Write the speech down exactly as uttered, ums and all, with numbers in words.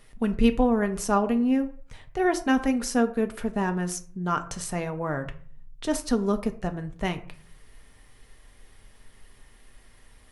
When people are insulting you, there is nothing so good for them as not to say a word, just to look at them and think.